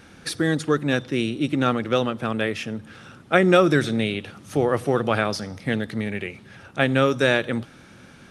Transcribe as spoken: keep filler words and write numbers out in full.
Experience working at the Economic Development Foundation, I know there's a need for affordable housing here in the community. I know that